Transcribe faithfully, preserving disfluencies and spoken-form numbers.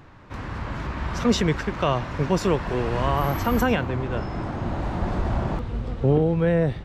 상심이 클까 공포스럽고 와 상상이 안 됩니다. 오메